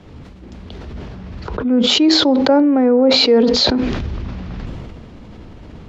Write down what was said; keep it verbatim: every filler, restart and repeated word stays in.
включи султан моего сердца